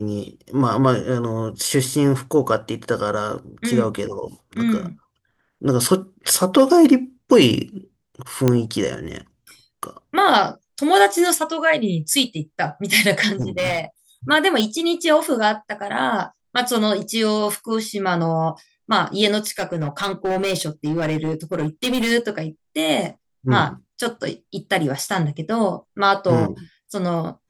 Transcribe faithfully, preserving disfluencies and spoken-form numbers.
に、まあまあ、あの、出身福岡って言ってたから違ううん、けど、なんか、うん。なんかそ、里帰りっぽい雰囲気だよね。なんか、まあ、友達の里帰りについていったみたいな感うん。じで、まあでも一日オフがあったから、まあその一応福島の、まあ家の近くの観光名所って言われるところ行ってみるとか言って、まあうん。ちょっと行ったりはしたんだけど、まああと、うん。その